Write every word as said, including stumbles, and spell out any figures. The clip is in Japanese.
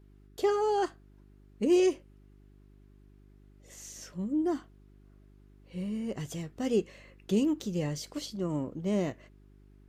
キャー、えー、そんな。へえ、あ、じゃあやっぱり元気で足腰のね、